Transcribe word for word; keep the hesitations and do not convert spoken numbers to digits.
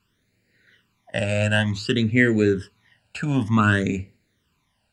And I'm sitting here with two of my